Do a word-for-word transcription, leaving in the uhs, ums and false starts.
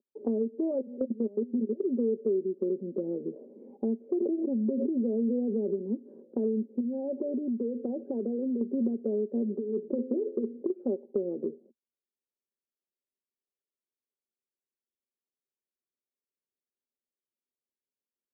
Also, I would recommend দই তৈরি করে নিতে হবে। একসাথে খুব বেশি জল দেওয়া যাবে না, কারণ সিঙ্গারা তৈরির ডোটা সাধারণ রুটি বা পরোটার ডোর থেকে একটু শক্ত হবে।